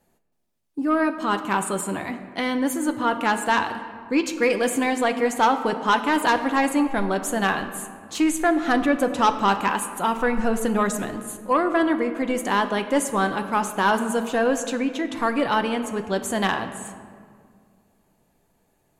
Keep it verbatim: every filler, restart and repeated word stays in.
You're a podcast listener, and this is a podcast ad. Reach great listeners like yourself with podcast advertising from Libsyn Ads. Choose from hundreds of top podcasts offering host endorsements, or run a reproduced ad like this one across thousands of shows to reach your target audience with Libsyn Ads.